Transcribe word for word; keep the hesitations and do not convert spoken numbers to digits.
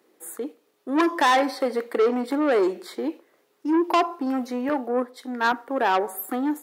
uma caixa de creme de leite e um copinho de iogurte natural sem açúcar.